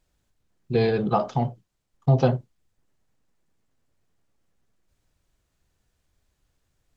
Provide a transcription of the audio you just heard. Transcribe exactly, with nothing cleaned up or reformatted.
Les, la trente, trente et un.